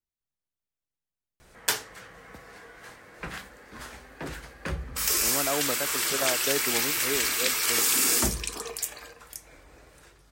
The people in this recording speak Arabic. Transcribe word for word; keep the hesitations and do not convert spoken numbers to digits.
عموما اول ما تاكل كده هتلاقي الدوبامين ايه زي الفل.